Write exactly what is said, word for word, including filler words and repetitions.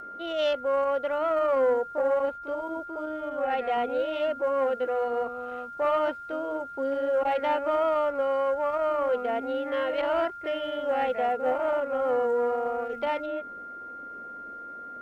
Nebodro, postu puada nebodro, postu puada головой, да не наверстывай, да головой, да не...